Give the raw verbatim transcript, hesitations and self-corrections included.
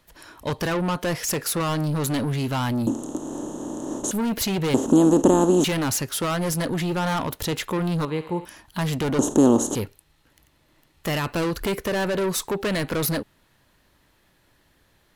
O traumatech sexuálního zneužívání. Svůj příběh v něm vypráví žena sexuálně zneužívaná od předškolního věku až do dospělosti. Terapeutky, které vedou skupiny pro zneužívání